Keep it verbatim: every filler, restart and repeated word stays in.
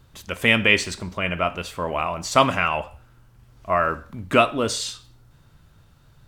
The fan base has complained about this for a while, and somehow our gutless